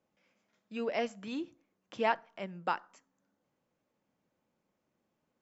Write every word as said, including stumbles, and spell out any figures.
U S D Kyat and Baht